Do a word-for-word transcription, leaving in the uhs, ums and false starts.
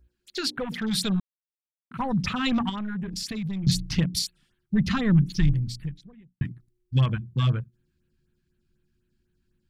just go through some, call them time-honored savings tips, retirement savings tips. What do you think? Love it, love it.